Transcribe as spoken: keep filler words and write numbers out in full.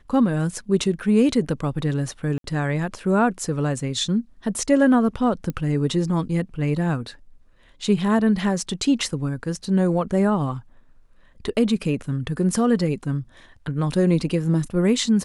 Commerce, which had created the propertyless proletariat throughout civilization, had still another part to play which is not yet played out. She had and has to teach the workers to know what they are, to educate them, to consolidate them, and not only to give them aspirations